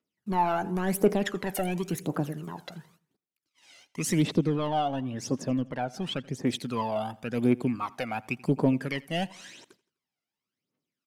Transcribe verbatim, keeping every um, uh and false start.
No na es té káčku predsa nájdete s pokazeným autom. Ty si vyštudovala, ale nie sociálnu prácu, však ty si vyštudovala pedagogiku, matematiku konkrétne.